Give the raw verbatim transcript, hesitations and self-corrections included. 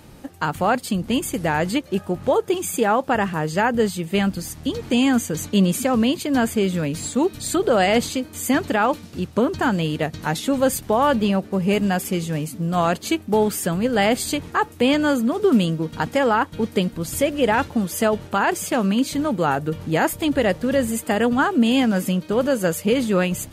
A forte intensidade e com potencial para rajadas de ventos intensas, inicialmente nas regiões sul, sudoeste, central e pantaneira. As chuvas podem ocorrer nas regiões norte, bolsão e leste apenas no domingo. Até lá, o tempo seguirá com o céu parcialmente nublado e as temperaturas estarão amenas em todas as regiões.